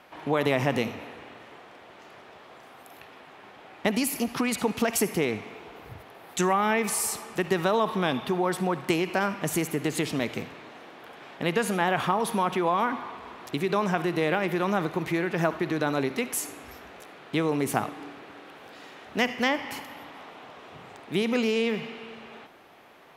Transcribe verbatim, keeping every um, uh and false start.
where they are heading. And this increased complexity drives the development towards more data-assisted decision-making. And it doesn't matter how smart you are, if you don't have the data, if you don't have a computer to help you do the analytics, you will miss out. Net-net, we believe